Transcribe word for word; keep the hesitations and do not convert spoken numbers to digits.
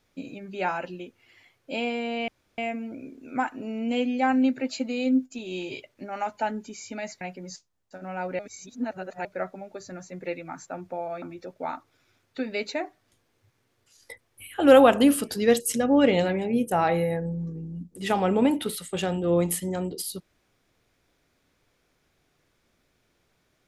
inviarli. E, ehm, ma negli anni precedenti non ho tantissima esperienza, che mi sono laureata, però comunque sono sempre rimasta un po' in ambito qua. Tu invece? Allora, guarda, io ho fatto diversi lavori nella mia vita e mh, diciamo al momento sto facendo, insegnando, sto